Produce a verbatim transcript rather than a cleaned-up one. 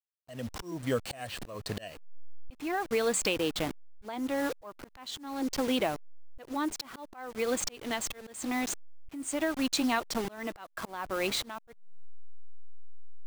and improve your cash flow today. If you're a real estate agent, lender, or professional in Toledo that wants to help our real estate investor listeners, consider reaching out to learn about collaboration opportunities